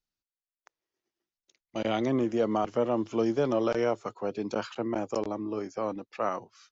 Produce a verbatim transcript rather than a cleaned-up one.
Mae angen iddi ymarfer am flwyddyn o leiaf ac wedyn dechrau meddwl am lwyddo yn y prawf.